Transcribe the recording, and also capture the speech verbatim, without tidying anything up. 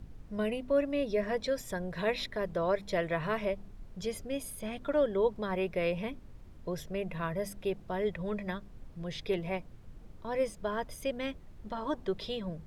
मणिपुर में यह जो संघर्ष का दौर चल रहा है, जिसमें सैकड़ों लोग मारे गए हैं, उसमें ढाढ़स के पल ढूंढना मुश्किल है और इस बात से मैं बहुत दुखी हूँ।